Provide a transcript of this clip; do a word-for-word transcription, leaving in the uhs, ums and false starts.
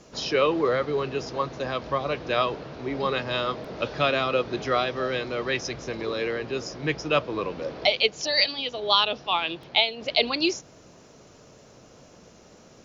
show where everyone just wants to have product out. We want to have a cutout of the driver and a racing simulator and just mix it up a little bit. It certainly is a lot of fun. And and when you